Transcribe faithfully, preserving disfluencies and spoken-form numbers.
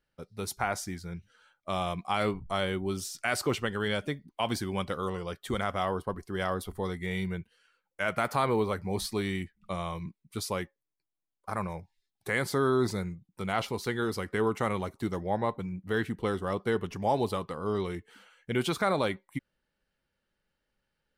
this past season. Um, I I was at Scotiabank Arena. I think obviously we went there early, like two and a half hours, probably three hours before the game. And at that time, it was like mostly um, just like, I don't know, dancers and the national singers. Like they were trying to like do their warm up, and very few players were out there. But Jamal was out there early, and it was just kind of like